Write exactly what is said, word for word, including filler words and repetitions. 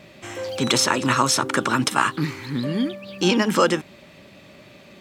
dem das eigene Haus abgebrannt war. Mhm. Ihnen wurde